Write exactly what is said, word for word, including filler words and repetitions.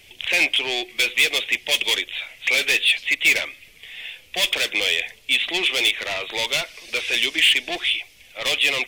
U Centru bezbjednosti Podgorica sljedeće, citiram: potrebno je iz službenih razloga da se Ljubiši Buhi, rođenom